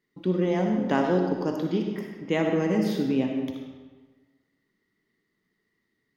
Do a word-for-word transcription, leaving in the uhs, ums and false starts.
Muturrean dago kokaturik Deabruaren zubia.